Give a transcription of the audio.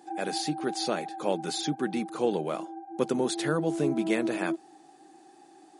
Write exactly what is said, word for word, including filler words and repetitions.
at a secret site called the Super Deep Kola Well. But the most terrible thing began to happen.